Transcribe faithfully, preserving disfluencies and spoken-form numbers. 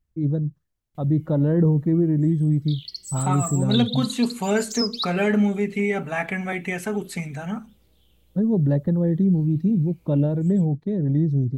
Even अभी coloured होके भी रिलीज हुई थी हाल हाँ ही वो फिलहाल मतलब में। कुछ फर्स्ट कलर्ड मूवी थी या ब्लैक एंड वाइट थी, ऐसा कुछ सीन था ना। भाई वो black and white he movie थी, वो कलर में होके रिलीज हुई थी।